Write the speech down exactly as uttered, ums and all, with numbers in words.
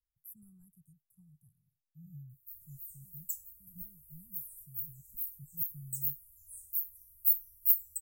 petit moment que tu étais content. Mmh, c'est ça. Là, on va utiliser en fait ce qui n'est pas connu.